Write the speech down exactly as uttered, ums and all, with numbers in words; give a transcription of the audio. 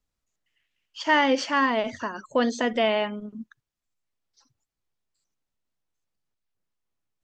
ใช่ใช่ค่ะคนแสดง